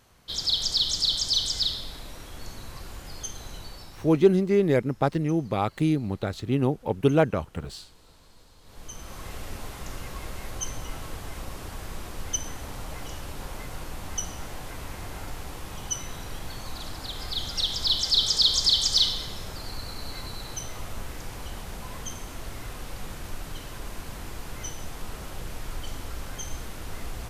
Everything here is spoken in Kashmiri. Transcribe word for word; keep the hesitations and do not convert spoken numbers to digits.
فوجین ہٕنٛدِ نیرنہٕ پتہٕ نیوٗو باقٕے متٲثریٖنو عبداللہ ڈاکٹرس۔